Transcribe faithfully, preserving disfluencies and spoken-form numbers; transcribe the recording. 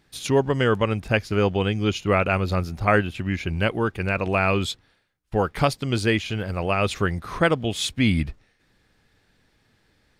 Sorba may run in text available in English throughout Amazon's entire distribution network, and that allows for customization and allows for incredible speed.